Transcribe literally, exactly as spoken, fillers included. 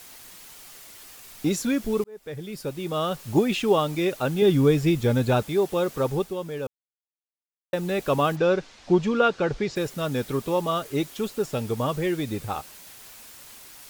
ઈસવી પૂર્વે પહેલી સદીમાં ગુઇશુઆંગે અન્ય યુએઝી જનજાતિઓ પર પ્રભુત્વ મેળવ્યું. તેમને કમાન્ડર કુજુલા કડફિસેસના નેતૃત્વમાં એક ચુસ્ત સંઘમાં ભેળવી દીધા.